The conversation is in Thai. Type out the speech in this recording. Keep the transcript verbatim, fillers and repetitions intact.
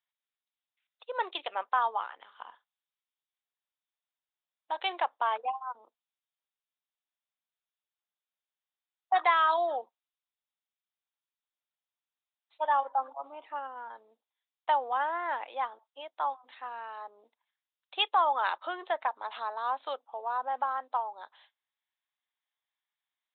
ที่มันกินกับน้ำปลาหวานอะค่ะ แล้วกินกับปลาย่าง สะเดา สะเดาตองก็ไม่ทาน แต่ว่าอย่างที่ตองทาน ที่ตองอะเพิ่งจะกลับมาทานล่าสุด เพราะว่าแม่บ้านตองอะ